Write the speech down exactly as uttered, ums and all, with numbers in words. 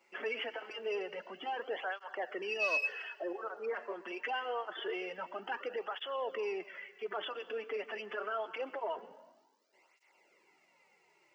Felices también de, de escucharte, sabemos que has tenido algunos días complicados. Eh, ¿Nos contás qué te pasó? ¿Qué, qué pasó que tuviste que estar internado un tiempo?